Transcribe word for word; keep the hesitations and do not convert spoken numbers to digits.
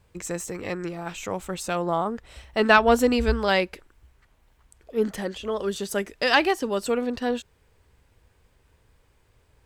existing in the astral for so long. And that wasn't even, like, intentional. It was just, like, I guess it was sort of intentional.